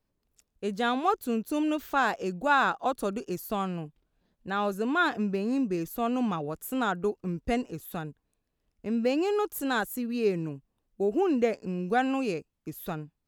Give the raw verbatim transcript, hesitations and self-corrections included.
Egyammɔ tuntum no faa egua a ɔtɔ do ason no, na ɔdze maa mbanyin baason no ma wɔtenaa do mpɛn ason. Mbanyin no tenaa ase wiei no, wohuu dɛ ngua no yɛ ason.